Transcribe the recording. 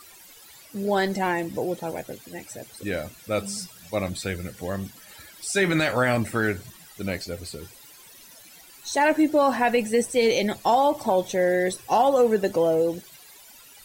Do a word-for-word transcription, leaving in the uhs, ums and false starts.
one time, but we'll talk about that the next episode. Yeah, that's mm-hmm. what I'm saving it for. I'm saving that round for the next episode. Shadow people have existed in all cultures, all over the globe.